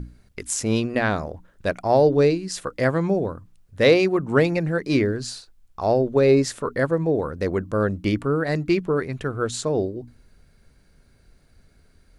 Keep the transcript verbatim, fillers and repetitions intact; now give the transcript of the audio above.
It seemed now that always, forevermore, they would ring in her ears, always, forevermore, they would burn deeper and deeper into her soul.